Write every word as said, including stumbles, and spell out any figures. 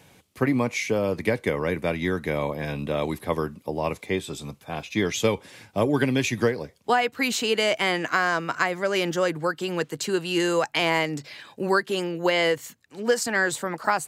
pretty much uh, the get-go, right, about a year ago, and uh, we've covered a lot of cases in the past year. So uh, we're going to miss you greatly. Well, I appreciate it, and um, I've really enjoyed working with the two of you and working with listeners from across